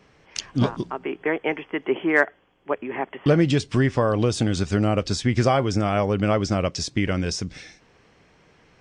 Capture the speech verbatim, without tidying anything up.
Uh, I'll be very interested to hear what you have to say. Let me just brief our listeners if they're not up to speed, because I was not, I'll admit I was not up to speed on this.